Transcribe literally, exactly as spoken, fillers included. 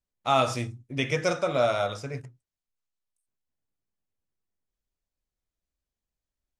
Ah, sí. ¿De qué trata la, la serie?